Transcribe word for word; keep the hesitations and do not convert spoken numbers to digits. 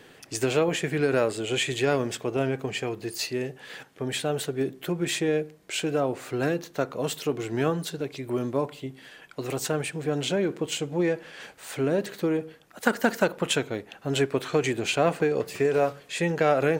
I zdarzało się wiele razy, że siedziałem, składałem jakąś audycję, pomyślałem sobie, tu by się przydał flet tak ostro brzmiący, taki głęboki. Odwracałem się, mówię, Andrzeju, potrzebuję flet, który... A tak, tak, tak, poczekaj. Andrzej podchodzi do szafy, otwiera, sięga ręką